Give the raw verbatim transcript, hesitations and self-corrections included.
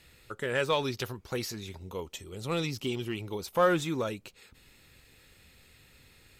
It has all these different places you can go to. And it's one of these games where you can go as far as you like.